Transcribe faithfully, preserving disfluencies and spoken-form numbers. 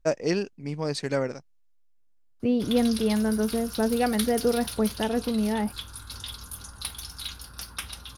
él mismo decir la verdad. Sí, y entiendo. Entonces, básicamente tu respuesta resumida es